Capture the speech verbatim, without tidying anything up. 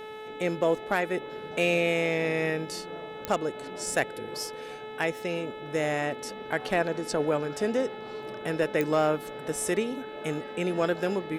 in both private and public sectors. I think that our candidates are well-intended and that they love the city, and any one of them would be